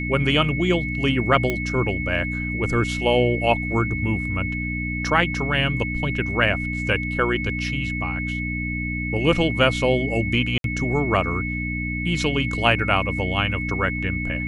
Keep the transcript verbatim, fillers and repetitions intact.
When the unwieldy rebel turtleback, with her slow, awkward movement, tried to ram the pointed raft that carried the cheese box, the little vessel, obedient to her rudder, easily glided out of the line of direct impact.